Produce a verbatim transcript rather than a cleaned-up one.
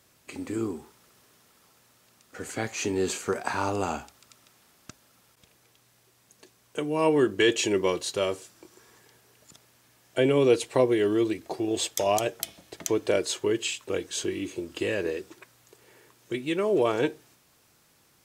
can do. Perfection is for Allah. And while we're bitching about stuff, I know that's probably a really cool spot to put that switch, like, so you can get it. But you know what?